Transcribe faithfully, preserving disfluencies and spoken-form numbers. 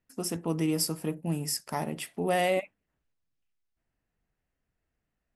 você poderia sofrer com isso, cara. Tipo, é.